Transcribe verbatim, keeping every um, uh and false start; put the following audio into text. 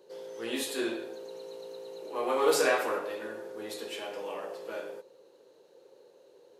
We used to, when we would sit down for a dinner, we used to chat a lot, but